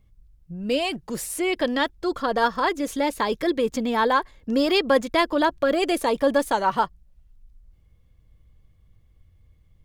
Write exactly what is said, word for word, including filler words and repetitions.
में गुस्से कन्नै धुखा दा हा जिसलै साइकल बेचने आह्‌ला मेरे बजटै कोला परे दे साइकल दस्सा दा हा।